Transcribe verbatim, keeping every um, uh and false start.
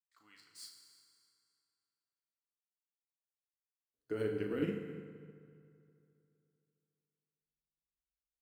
squeezes. Go ahead and get ready.